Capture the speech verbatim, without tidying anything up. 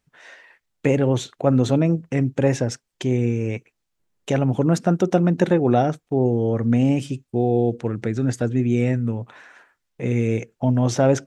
Pero s- cuando son en- empresas que, que a lo mejor no están totalmente reguladas por México, por el país donde estás viviendo, eh, o no sabes